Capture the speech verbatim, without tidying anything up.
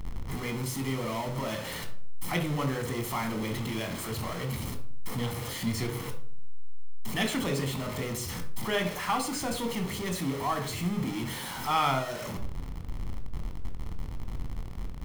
Raven Studio at all, but I do wonder if they find a way to do that in first party. Yeah, me too. Next for PlayStation updates, Greg, how successful can P S V R two be? Uh,